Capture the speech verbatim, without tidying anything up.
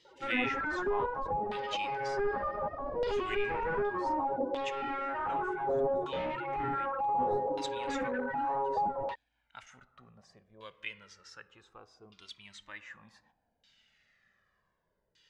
Vejo as fotos repetidas, florimentos, de um não fiz uso proveitoso das minhas faculdades. A fortuna serviu apenas à satisfação das minhas paixões.